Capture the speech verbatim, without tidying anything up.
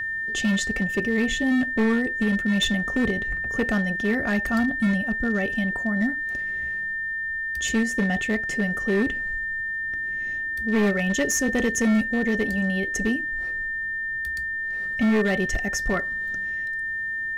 change the configuration or the information included, click on the gear icon in the upper right hand corner, choose the metric to include, rearrange it so that it's in the order that you need it to be, and you're ready to export.